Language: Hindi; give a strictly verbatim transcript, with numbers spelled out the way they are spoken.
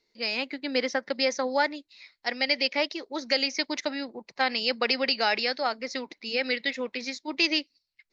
गए हैं, क्योंकि मेरे साथ कभी ऐसा हुआ नहीं। और मैंने देखा है कि उस गली से कुछ कभी उठता नहीं है, बड़ी बड़ी गाड़ियां तो आगे से उठती है, मेरी तो छोटी सी स्कूटी थी,